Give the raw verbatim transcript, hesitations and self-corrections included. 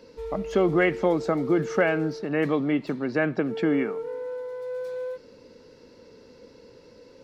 I'm so grateful some good friends enabled me to present them to you.